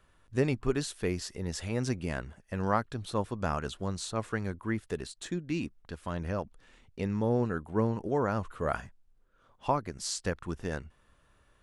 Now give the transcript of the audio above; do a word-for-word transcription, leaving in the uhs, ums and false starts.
Then he put his face in his hands again and rocked himself about as one suffering a grief that is too deep to find help in moan or groan or outcry. Hawkins stepped within.